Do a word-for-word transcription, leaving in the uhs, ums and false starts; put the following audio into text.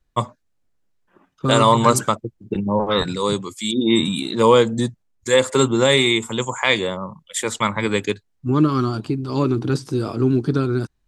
اه. لا انا اه اول مره يعني. اسمع فكره ان هو اللي هو يبقى فيه، اللي هو دي ده يختلط بده يخلفوا حاجه، مش اسمع عن حاجه زي كده. وانا انا اكيد اه انا درست علوم وكده.